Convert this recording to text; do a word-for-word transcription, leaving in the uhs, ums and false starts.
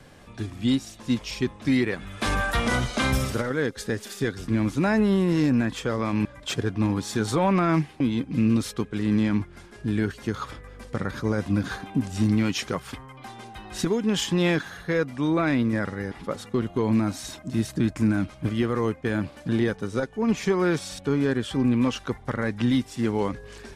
двести четыре. Поздравляю, кстати, всех с Днем Знаний, началом очередного сезона и наступлением легких прохладных денечков. Сегодняшние хедлайнеры, поскольку у нас действительно в Европе лето закончилось, то я решил немножко продлить его.